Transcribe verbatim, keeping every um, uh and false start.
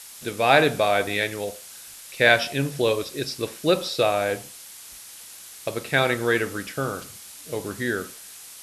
divided by the annual cash inflows, it's the flip side of accounting rate of return over here.